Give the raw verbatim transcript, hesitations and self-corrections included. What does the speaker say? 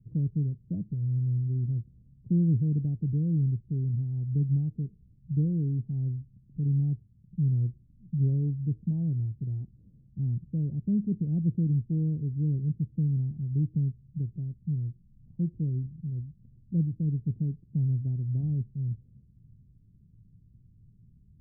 culture that's suffering. I mean, we have clearly heard about the dairy industry and how big market dairy has pretty much, you know, drove the smaller market out. Um, so I think what you're advocating for is really interesting, and I, I do think that that, you know, hopefully, you know, legislators will take some of that advice and